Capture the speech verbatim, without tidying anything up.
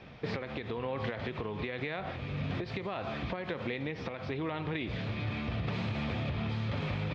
इस सड़क के दोनों ओर ट्रैफिक को रोक दिया गया। इसके बाद फाइटर प्लेन ने सड़क से ही उड़ान भरी।